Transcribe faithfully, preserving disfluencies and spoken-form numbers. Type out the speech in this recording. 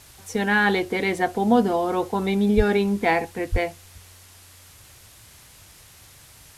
nazionale Teresa Pomodoro come migliore interprete.